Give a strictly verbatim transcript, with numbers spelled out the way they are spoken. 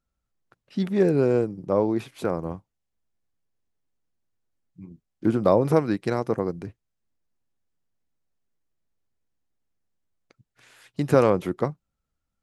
티비에는 나오기 쉽지 않아. 음. 요즘 나온 사람도 있긴 하더라, 근데. 힌트 하나만 줄까?